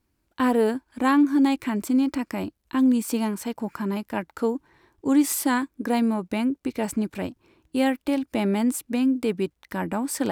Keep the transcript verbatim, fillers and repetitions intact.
आरो रां होनाय खान्थिनि थाखाय आंनि सिगां सायख'खानाय कार्डखौ उरिसा ग्राम्य bank बिकासनिफ्राय Airtel payments bank debit कार्डआव सोलाय।